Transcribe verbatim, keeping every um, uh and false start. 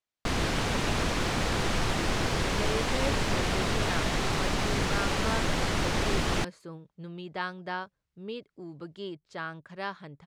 ꯑꯃꯁꯨꯡ ꯅꯨꯃꯤꯗꯥꯡꯗ ꯃꯤꯠ ꯎꯕꯒꯤ ꯆꯥꯡ ꯈꯔ ꯍꯟꯊ